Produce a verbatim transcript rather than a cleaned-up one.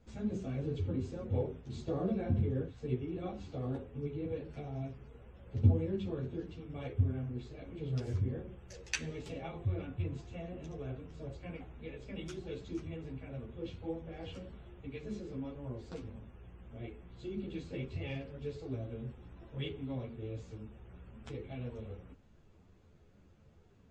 synthesizer, it's pretty simple. We start it up here, say v.start, and we give it uh, the pointer to our thirteen byte parameter set, which is right up here. And we say output on pins ten and eleven. So it's kind of it's going to use those two pins in kind of a push-pull fashion because this is a monaural signal, right? So you can just say ten or just eleven, or you can go like this and get kind of a